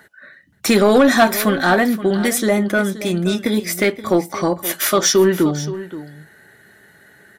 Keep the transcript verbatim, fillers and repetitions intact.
Tirol hat von allen Bundesländern die niedrigste Pro-Kopf-Verschuldung.